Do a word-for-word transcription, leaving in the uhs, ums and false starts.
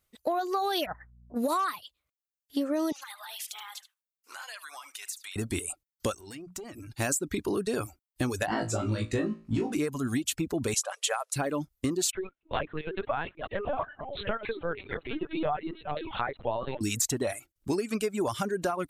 or a lawyer. Why? You ruined my life, Dad. Not everyone gets B two B, but LinkedIn has the people who do. And with ads on LinkedIn, you'll be able to reach people based on job title, industry, likelihood to buy, and more. Start converting your B two B audience to high-quality leads today. We'll even give you a one hundred dollars